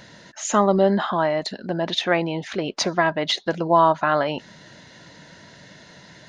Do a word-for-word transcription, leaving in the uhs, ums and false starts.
Salomon hired the Mediterranean fleet to ravage the Loire valley.